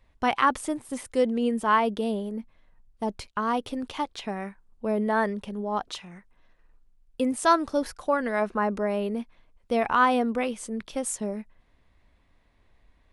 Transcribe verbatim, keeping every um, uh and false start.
By absence this good means I gain, that I can catch her where none can watch her. In some close corner of my brain, there I embrace and kiss her.